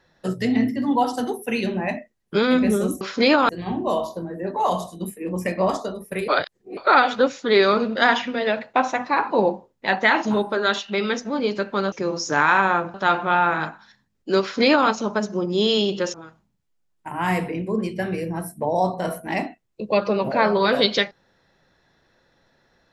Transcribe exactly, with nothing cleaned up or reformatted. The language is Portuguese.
Tem gente que não gosta do frio, né? Tem Uhum. pessoas Frio, que não gostam, mas eu gosto do frio. Você gosta do frio? eu gosto do frio. Eu acho melhor que passar calor. Até as roupas eu acho bem mais bonitas quando eu usava. Tava no frio, as roupas bonitas. Ah, é bem bonita mesmo, as botas, né? Enquanto no calor, a Bota. gente